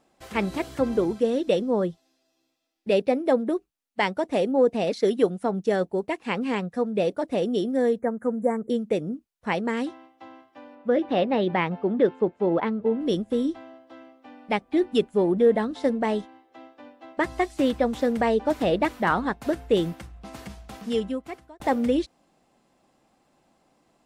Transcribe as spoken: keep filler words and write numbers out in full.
Hành khách không đủ ghế để ngồi. Để tránh đông đúc, bạn có thể mua thẻ sử dụng phòng chờ của các hãng hàng không để có thể nghỉ ngơi trong không gian yên tĩnh, thoải mái. Với thẻ này bạn cũng được phục vụ ăn uống miễn phí. Đặt trước dịch vụ đưa đón sân bay. Bắt taxi trong sân bay có thể đắt đỏ hoặc bất tiện. Nhiều du khách có tâm lý